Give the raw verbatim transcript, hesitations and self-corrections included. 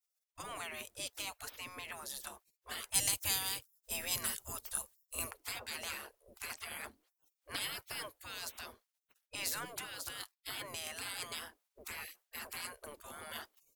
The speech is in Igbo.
o nwere ike ịkwụsị mmiri ozuzo ma elekere iri na otu nke abalị a gachara. N'aka nke ọzọ, izu ndị ọzọ a na-ele anya ga-aga nke ọma.